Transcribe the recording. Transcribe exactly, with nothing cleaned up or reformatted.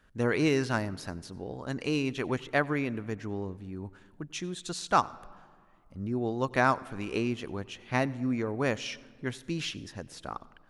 There is, I am sensible, an age at which every individual of you would choose to stop, and you will look out for the age at which, had you your wish, your species had stopped.